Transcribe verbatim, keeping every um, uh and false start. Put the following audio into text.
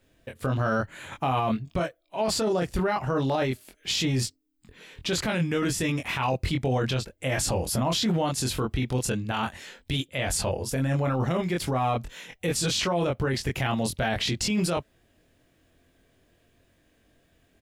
from her. Um, but also, like, throughout her life, she's just kind of noticing how people are just assholes, and all she wants is for people to not be assholes. And then when her home gets robbed, it's the straw that breaks the camel's back. She teams up